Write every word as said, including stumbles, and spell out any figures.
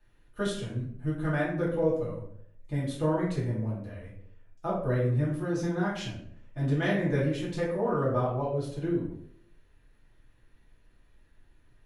Christian, who commanded the Clotho, came storming to him one day, upbraiding him for his inaction, and demanding that he should take order about what was to do.